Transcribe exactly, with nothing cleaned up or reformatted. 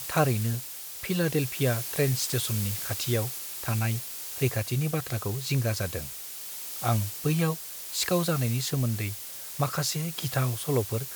थारैनो Philadelphia train स्टेशननि खाथियाव थानाय रैखाथिनि बाथ्राखौ जिंगा जादों। आं बैयाव सिखाव जानायनि सोमोन्दै माखासे गिथाव सल'फोर